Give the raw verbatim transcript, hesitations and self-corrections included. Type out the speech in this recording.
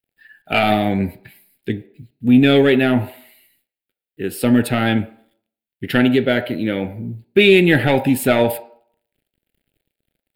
Um, the, we know right now it's summertime. You're trying to get back, you know, be in your healthy self.